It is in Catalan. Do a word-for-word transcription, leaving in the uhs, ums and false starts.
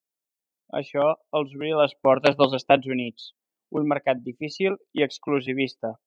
Això els obrí les portes dels Estats Units, un mercat difícil i exclusivista.